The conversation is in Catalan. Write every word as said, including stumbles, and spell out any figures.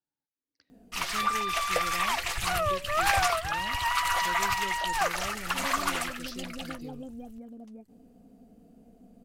El centre disposarà, en l'àmbit que gestionarà, de dos llocs de treball en l'àmbit de l'educació infantil.